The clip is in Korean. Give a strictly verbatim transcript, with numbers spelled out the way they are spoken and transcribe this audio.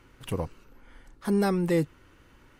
졸업. 한남대